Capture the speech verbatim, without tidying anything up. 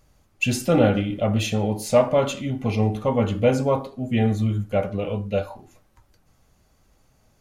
"Przystanęli, aby się odsapać i uporządkować bezład uwięzłych w gardle oddechów."